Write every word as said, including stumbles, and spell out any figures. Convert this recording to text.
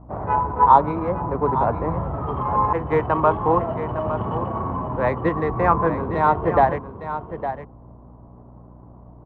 आगे ये देखो दिखाते हैं gate number four get number four तो एग्जिट लेते हैं और फिर मिलते हैं आपसे डायरेक्ट मिलते हैं आपसे डायरेक्ट